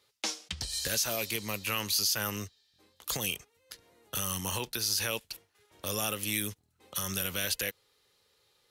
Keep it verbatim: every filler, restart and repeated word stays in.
That's how I get my drums to sound clean. Um, I hope this has helped a lot of you um, that have asked that